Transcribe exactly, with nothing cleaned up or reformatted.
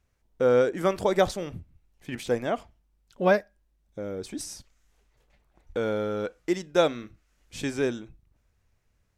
Euh, U vingt-trois garçons, Philippe Steiner. Ouais. Euh, Suisse. Euh, Elite Dame, chez elle,